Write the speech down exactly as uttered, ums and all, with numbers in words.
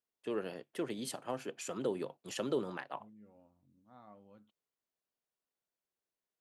就是就是一小超市，什么都有，你什么都能买到。哎呦，那我